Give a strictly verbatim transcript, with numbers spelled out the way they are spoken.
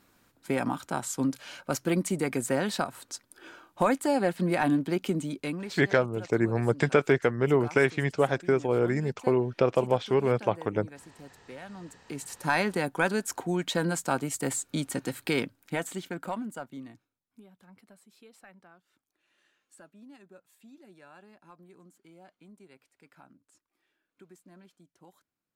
Wer macht das und was bringt sie der Gesellschaft? Heute werfen wir einen Blick in die englische بيكمل تقريبا هم اتنين تلاتة يكملوا وتلاقي في مية واحد كده صغيرين يدخلوا تلات أربع شهور ونطلع كلنا. Universität Bern und ist Teil der Graduate School Gender Studies des I Z F G. Herzlich willkommen, Sabine. Ja, danke, dass ich hier sein darf. Sabine, über viele Jahre haben wir uns eher indirekt gekannt. Du bist nämlich die Tochter